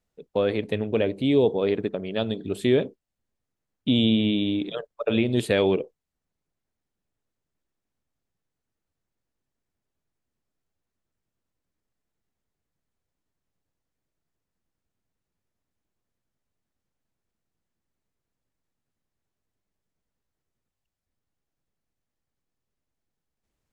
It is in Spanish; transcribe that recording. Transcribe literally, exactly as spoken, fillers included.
Podés irte en un colectivo, podés irte caminando inclusive, y es un lugar lindo y seguro.